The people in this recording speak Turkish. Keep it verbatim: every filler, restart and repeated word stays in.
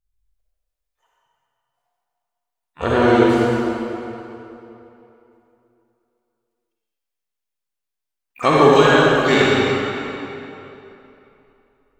Kanka olay yok.